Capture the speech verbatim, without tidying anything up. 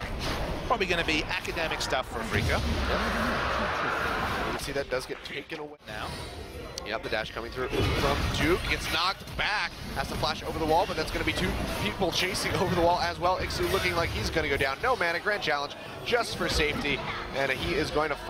Probably going to be academic stuff for Afreeca. Yep. You see that does get taken away now. Yep, the dash coming through from Duke. Gets knocked back. Has to flash over the wall, but that's going to be two people chasing over the wall as well. Ixu looking like he's going to go down. No mana, grand challenge just for safety. And he is going to